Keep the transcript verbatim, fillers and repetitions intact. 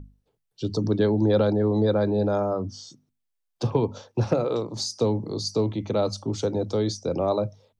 že to bude umieranie, umieranie na, to, na stov, stovky krát skúšanie to isté. No ale